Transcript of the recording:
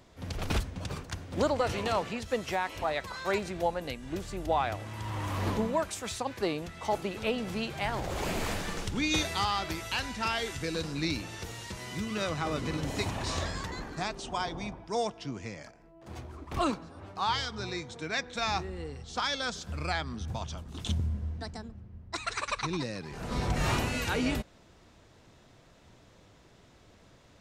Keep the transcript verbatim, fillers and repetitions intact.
Little does he know, he's been jacked by a crazy woman named Lucy Wilde, who works for something called the A V L. We are the Anti-Villain League. You know how a villain thinks. That's why we brought you here. Uh, I am the League's director, uh, Silas Ramsbottom. Bottom. Hilarious. Are you...